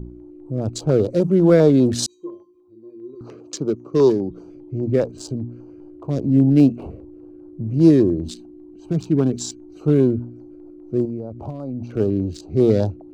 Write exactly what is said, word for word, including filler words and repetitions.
And I tell you, everywhere you stop and then look to the pool, you get some quite unique views, especially when it's through the uh, pine trees here